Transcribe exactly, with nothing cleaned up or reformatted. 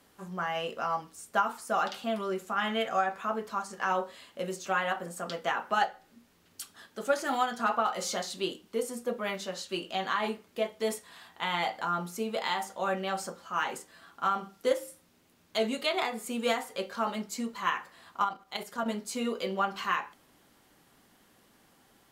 of my um, stuff, so I can't really find it, or I probably toss it out if it's dried up and stuff like that. But the first thing I want to talk about is Sheshvi. This is the brand Sheshvi, and I get this at um, C V S or Nail Supplies. Um, this, if you get it at the C V S, it comes in two pack. Um, it's come in two in one pack.